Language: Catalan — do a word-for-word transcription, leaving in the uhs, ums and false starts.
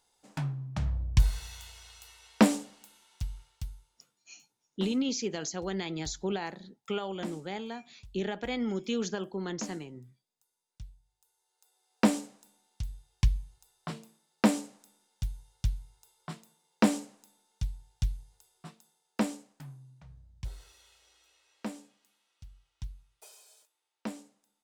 L'inici del següent any escolar clou la novel·la i reprèn motius del començament.